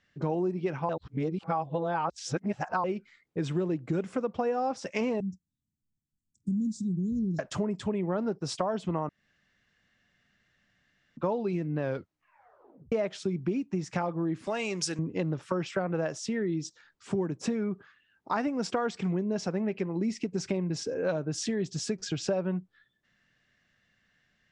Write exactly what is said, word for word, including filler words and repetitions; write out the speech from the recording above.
goalie to get home. Maybe that is really good for the playoffs. And I mentioned it earlier, that twenty twenty run that the Stars went on, goalie, and uh, they actually beat these Calgary Flames in, in the first round of that series four to two. I think the Stars can win this. I think they can at least get this game to uh, the series to six or seven.